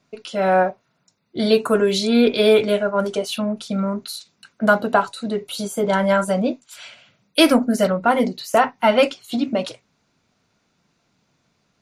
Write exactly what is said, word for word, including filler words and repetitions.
euh, l'écologie et les revendications qui montent d'un peu partout depuis ces dernières années. Et donc nous allons parler de tout ça avec Philippe Maquet.